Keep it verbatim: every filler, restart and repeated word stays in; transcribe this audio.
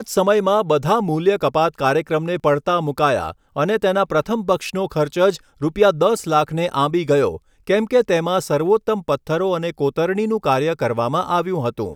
જ સમયમાં બધા મૂલ્ય કપાત કાર્યક્રમને પડતા મુકાયા અને તેના પ્રથમ પક્ષનો ખર્ચ જ રૂપિયા દસ લાખને આંબી ગયો કેમ કે તેમાં સર્વોત્તમ પત્થરો અને કોતરણીનું કાર્ય કરવામાં આવ્યું હતું.